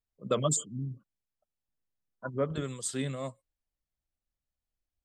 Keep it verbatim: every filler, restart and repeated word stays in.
ده مصر. انا ببدأ بالمصريين اه.